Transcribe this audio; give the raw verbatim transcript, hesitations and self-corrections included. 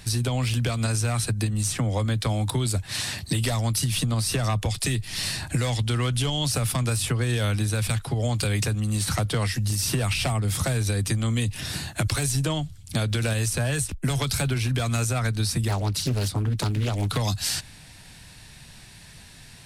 Le président Gilbert Nazar, cette démission remettant en cause les garanties financières apportées lors de l'audience afin d'assurer les affaires courantes avec l'administrateur judiciaire. Charles Fraise a été nommé président de la S A S. Le retrait de Gilbert Nazar et de ses garanties va sans doute induire encore